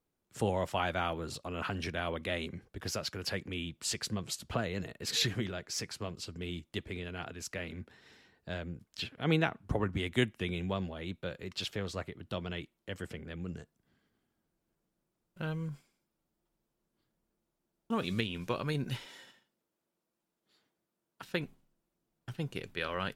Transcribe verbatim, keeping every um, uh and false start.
four or five hours on a hundred hour game, because that's going to take me six months to play, isn't it? It's going to be like six months of me dipping in and out of this game. Um, I mean, that would probably be a good thing in one way, but it just feels like it would dominate everything then, wouldn't it? Um, I know what you mean, but I mean, I think, I think it'd be all right.